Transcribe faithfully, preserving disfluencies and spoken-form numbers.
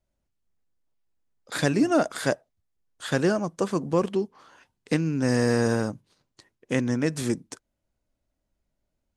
خلينا خ... خلينا نتفق برضو ان ان نيدفيد